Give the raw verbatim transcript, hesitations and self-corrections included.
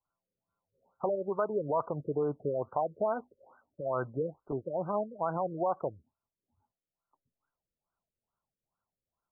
Hello, everybody, and welcome today to our podcast. Our guest is Arhan. Arhan, welcome.